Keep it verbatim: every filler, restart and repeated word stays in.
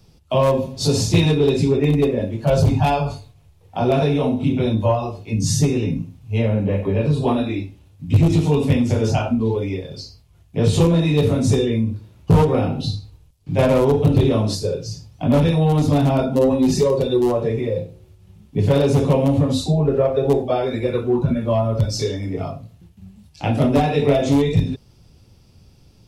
of sustainability within the event, because we have a lot of young people involved in sailing here in Beckwith. That is one of the beautiful things that has happened over the years. There are so many different sailing programs that are open to youngsters. And nothing warms my heart more when you see out in the water here. The fellas that come home from school, they drop their book bag, they get a boat and they go out and sailing in the harbor. And from that they graduated